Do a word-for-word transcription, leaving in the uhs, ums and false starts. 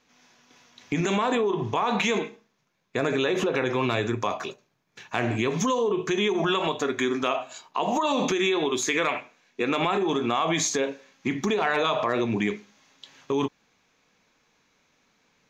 இந்த மாதிரி ஒரு பாக்கியம் எனக்கு லைஃப்ல கிடைக்கும்னு நான் எதிர்பார்க்கல. அண்ட் எவ்வளோ ஒரு பெரிய உள்ளம் ஒருத்தருக்கு இருந்தா அவ்வளவு பெரிய ஒரு சிகரம் என்ன மாதிரி ஒரு நாவிஸ்ட இப்படி அழகா பழக முடியும். ஒரு